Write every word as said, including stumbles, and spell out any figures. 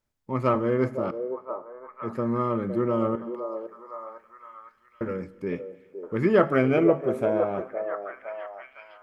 Vamos a ver esta, esta nueva aventura, a ver, pero este, pues sí, aprenderlo pues a